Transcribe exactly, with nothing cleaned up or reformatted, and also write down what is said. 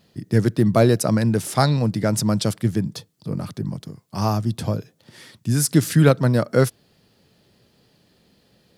der wird den Ball jetzt am Ende fangen und die ganze Mannschaft gewinnt. So nach dem Motto, ah, wie toll. Dieses Gefühl hat man ja öfter